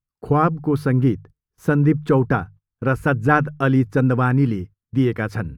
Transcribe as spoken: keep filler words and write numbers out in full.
ख्वाबको सङ्गीत सन्दिप चौटा र सज्जाद अली चन्दवानीले दिएका छन्।